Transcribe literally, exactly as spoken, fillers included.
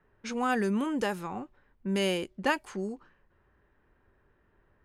joint le monde d'avant, mais d'un coup,